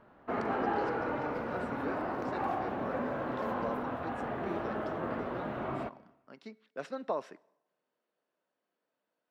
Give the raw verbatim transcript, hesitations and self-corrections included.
OK? La semaine passée,